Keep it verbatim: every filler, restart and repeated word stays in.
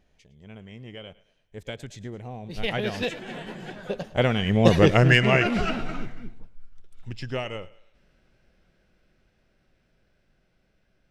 You know what I mean? You gotta, if that's what you do at home. Yeah. I, I don't. I don't anymore, but I mean, like, but you gotta.